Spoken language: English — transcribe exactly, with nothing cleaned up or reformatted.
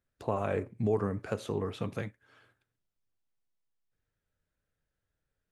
apply mortar and pestle or something.